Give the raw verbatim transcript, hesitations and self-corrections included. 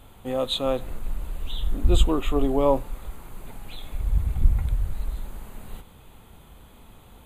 the outside. This works really well.